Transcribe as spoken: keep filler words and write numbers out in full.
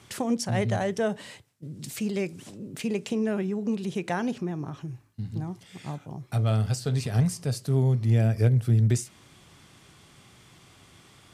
Smartphone-Zeitalter mhm. viele, viele Kinder, Jugendliche gar nicht mehr machen. Mhm. Ja, aber, aber hast du nicht Angst, dass du dir irgendwie ein bisschen